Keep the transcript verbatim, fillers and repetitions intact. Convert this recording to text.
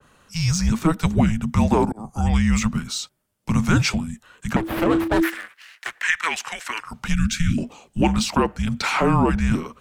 easy, effective way to build out our early user base. But eventually, it got so expensive that PayPal's co-founder, Peter Thiel, wanted to scrap the entire idea